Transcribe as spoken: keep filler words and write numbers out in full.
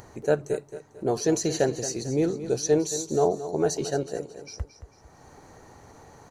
Quantitat de nou-cents seixanta-sis mil dos-cents nou coma seixanta euros.